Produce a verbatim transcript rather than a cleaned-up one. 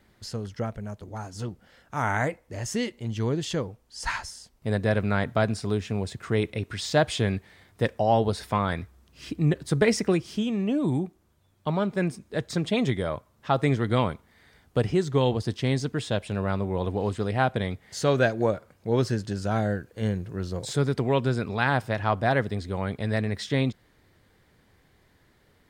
So it's dropping out the wazoo. All right, that's it. Enjoy the show. Sas. In the dead of night, Biden's solution was to create a perception that all was fine. He, so basically, he knew a month and some change ago how things were going. But his goal was to change the perception around the world of what was really happening. So that what? What was his desired end result? So that the world doesn't laugh at how bad everything's going, and then in exchange...